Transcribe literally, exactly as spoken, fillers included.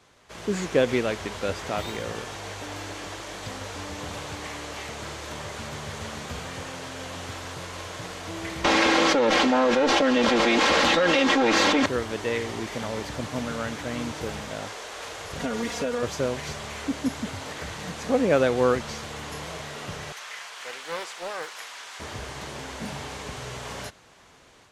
This has got to be like the best topic ever. So if tomorrow does turn into a turn into a sleeper of a day, we can always come home and run trains and uh, kind of reset ourselves. It's funny how that works. Better go smart.